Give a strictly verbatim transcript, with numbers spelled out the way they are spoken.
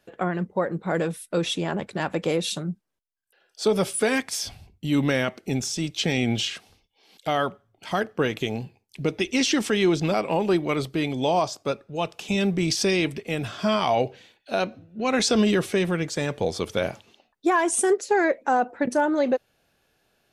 are an important part of oceanic navigation. So the facts you map in Sea Change are heartbreaking, but the issue for you is not only what is being lost, but what can be saved and how. Uh, what are some of your favorite examples of that? Yeah, I center uh, predominantly, but